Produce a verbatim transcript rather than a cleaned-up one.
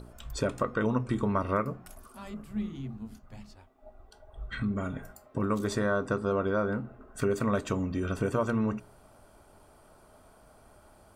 O sea, pega unos picos más raros. Vale, pues lo que sea trato de variedades, ¿eh? Cerveza no la he hecho aún, tío. La cerveza va a hacerme mucho.